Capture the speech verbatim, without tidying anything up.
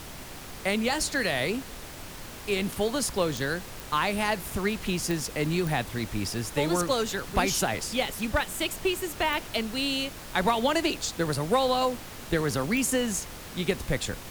And yesterday, in full disclosure, I had three pieces and you had three pieces. They Full disclosure, were bite-sized. Yes, you brought six pieces back and we... I brought one of each. There was a Rolo, there was a Reese's. You get the picture.